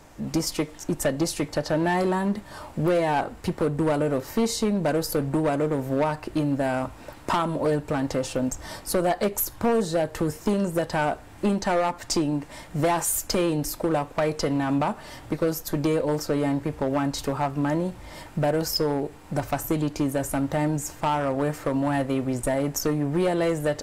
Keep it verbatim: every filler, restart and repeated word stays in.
district, it's a district at an island where people do a lot of fishing, but also do a lot of work in the palm oil plantations. So the exposure to things that are interrupting their stay in school are quite a number, because today also young people want to have money, but also the facilities are sometimes far away from where they reside. So you realize that